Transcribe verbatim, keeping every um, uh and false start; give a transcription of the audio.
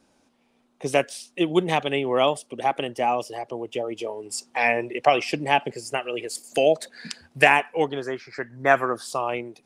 because that's it wouldn't happen anywhere else, but it happened in Dallas. It happened with Jerry Jones, and it probably shouldn't happen because it's not really his fault. That organization should never have signed